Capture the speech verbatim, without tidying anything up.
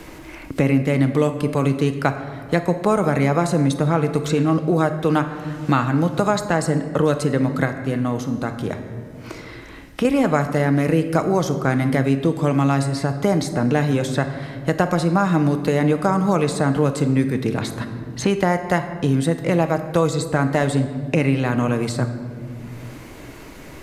Perinteinen blokkipolitiikka jako porvari- ja vasemmistohallituksiin on uhattuna maahanmuuttovastaisen ruotsidemokraattien nousun takia. Kirjeenvaihtajamme Riikka Uosukainen kävi tukholmalaisessa Tenstan lähiössä ja tapasi maahanmuuttajan, joka on huolissaan Ruotsin nykytilasta. Siitä, että ihmiset elävät toisistaan täysin erillään olevissa